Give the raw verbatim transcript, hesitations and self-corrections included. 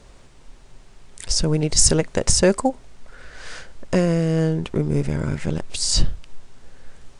So we need to select that circle and remove our overlaps.